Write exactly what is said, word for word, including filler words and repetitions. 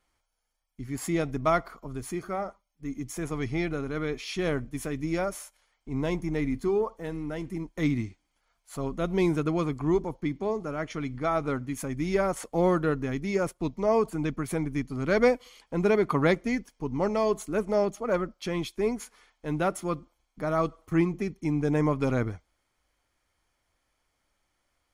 If you see at the back of the Sikha, it says over here that the Rebbe shared these ideas in nineteen eighty-two and nineteen eighty. So that means that there was a group of people that actually gathered these ideas, ordered the ideas, put notes, and they presented it to the Rebbe. And the Rebbe corrected, put more notes, less notes, whatever, changed things. And that's what got out printed in the name of the Rebbe.